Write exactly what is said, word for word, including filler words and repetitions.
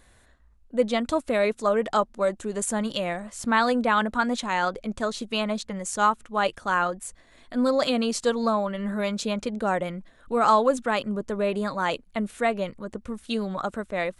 The gentle fairy floated upward through the sunny air, smiling down upon the child until she vanished in the soft white clouds, and little Annie stood alone in her enchanted garden, where all was brightened with the radiant light and fragrant with the perfume of her fairy